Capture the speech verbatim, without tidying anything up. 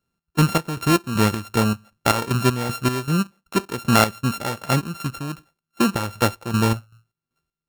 In Fakultäten der Richtung Bauingenieurswesen gibt es meistens auch ein Institut für Baustoffkunde.